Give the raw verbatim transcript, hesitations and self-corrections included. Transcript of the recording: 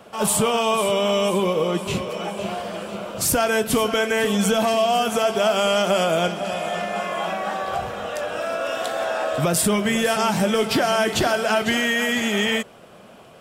سوک سر تو به نیزه ها زدن و سوی اهلک کالعبید.